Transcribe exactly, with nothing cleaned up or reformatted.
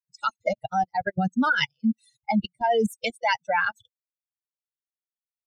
topic on everyone's mind. And because it's that draft